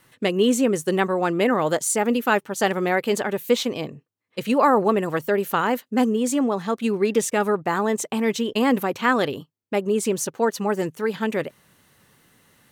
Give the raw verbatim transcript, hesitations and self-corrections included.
Magnesium is the number one mineral that seventy-five percent of Americans are deficient in. If you are a woman over thirty-five, magnesium will help you rediscover balance, energy, and vitality. Magnesium supports more than three hundred